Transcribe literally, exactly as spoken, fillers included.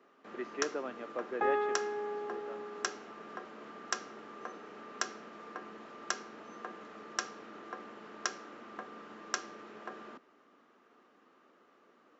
Преследование по горячим следам.